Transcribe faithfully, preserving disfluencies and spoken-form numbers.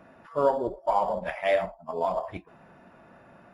terrible problem to have, and a lot of people